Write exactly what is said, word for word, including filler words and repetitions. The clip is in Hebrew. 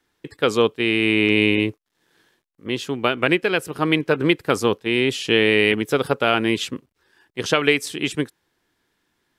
כזאת, מישהו, בנית לעצמך מין תדמית כזאת, שמצד אחד אתה נחשב לאיש מקצוע,